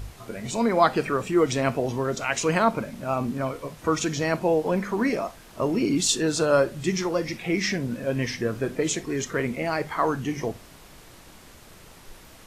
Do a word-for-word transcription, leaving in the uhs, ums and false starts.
happening. So let me walk you through a few examples where it's actually happening. Um, you know, first example in Korea. Elise is a digital education initiative that basically is creating A I-powered digital